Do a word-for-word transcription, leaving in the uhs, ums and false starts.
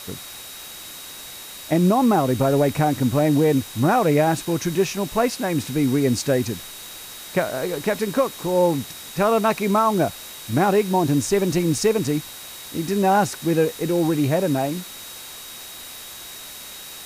And non-Maori, by the way, can't complain when Maori asked for traditional place names to be reinstated. Ca uh, Captain Cook called Taranaki Maunga Mount Egmont in seventeen seventy. He didn't ask whether it already had a name.